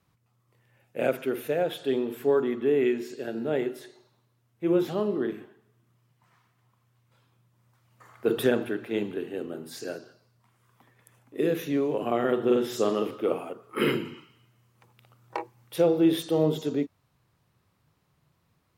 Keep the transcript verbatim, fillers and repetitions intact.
After fasting forty days and nights, he was hungry. The tempter came to him and said, "If you are the Son of God, tell these stones to be..."